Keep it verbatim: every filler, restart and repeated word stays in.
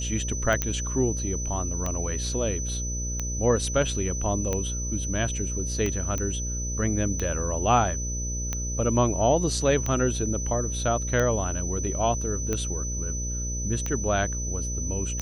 used to practice cruelty upon the runaway slaves, more especially upon those whose masters would say to hunters, "Bring them dead or alive." But among all the slave hunters in the part of South Carolina where the author of this work lived, Mister Black was the most